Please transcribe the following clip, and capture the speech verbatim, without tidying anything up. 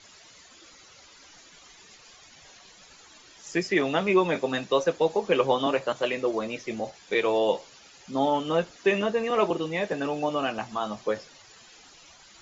Sí, sí, un amigo me comentó hace poco que los Honor están saliendo buenísimos, pero no, no, he, no he tenido la oportunidad de tener un Honor en las manos, pues.